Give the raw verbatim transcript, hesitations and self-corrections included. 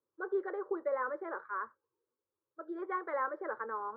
เมื่อกี้ก็ได้คุยไปแล้วไม่ใช่เหรอคะเมื่อกี้ได้แจ้งไปแล้วไม่ใช่เหรอคะน้อง